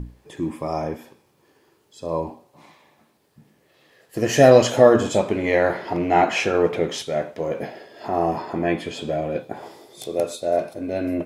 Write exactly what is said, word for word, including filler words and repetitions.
two five. So for the Shadowless cards, it's up in the air. I'm not sure what to expect, but uh, I'm anxious about it. So that's that. And then